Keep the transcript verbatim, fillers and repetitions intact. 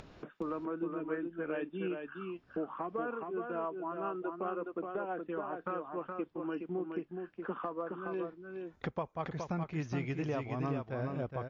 خپل موبایل سره راځي خو خبر د افغانان لپاره په دغه حساس وخت کې په مجموع کې خبر نه که په پاکستان کې زیږیدلي افغانان ته